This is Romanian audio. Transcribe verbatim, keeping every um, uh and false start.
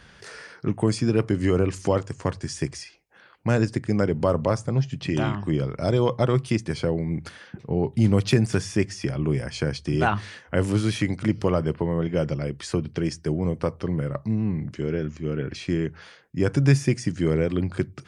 Îl consideră pe Viorel foarte, foarte sexy. Mai ales de când are barba asta, nu știu ce da. e cu el. Are o, are o chestie așa, un, o inocență sexy a lui, așa, știi? Da. Ai văzut și în clipul ăla de pe Mămăliga, de la episodul trei sute unu, toată lumea era, mmm, Viorel, Viorel. Și e, e atât de sexy Viorel, încât